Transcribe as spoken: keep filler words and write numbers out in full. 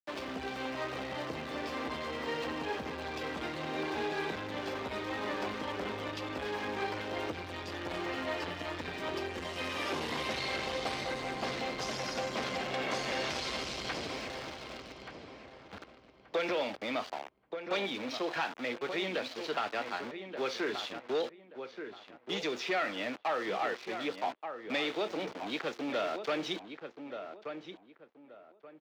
观众朋友们好，欢迎收看美国之音的时事大家谈，我是许波。一九七二年二月二十一号，美国总统尼克松的专机，尼克松的专机，尼克松的专机。